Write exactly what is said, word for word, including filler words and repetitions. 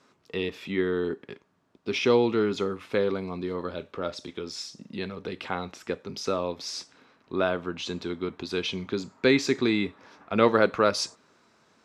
if you're the shoulders are failing on the overhead press because, you know, they can't get themselves leveraged into a good position, because basically an overhead press